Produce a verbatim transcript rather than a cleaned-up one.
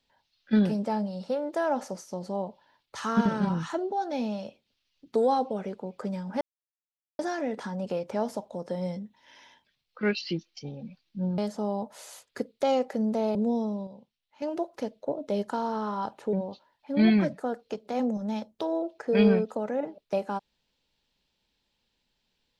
음. 굉장히 힘들었었어서 다 음음. 한 번에 놓아 버리고 그냥 회사를 다니게 되었었거든. 그럴 수 있지. 음. 그래서 그때 근데 너무 행복했고 내가 음. 좀 음. 행복했었기 때문에 또 음. 그거를 내가